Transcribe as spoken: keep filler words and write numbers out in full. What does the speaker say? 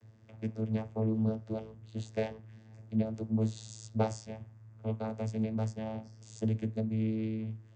Fiturnya volume tuner system. Ini untuk bus bass ya. Kalau ke atas ini bassnya sedikit lebih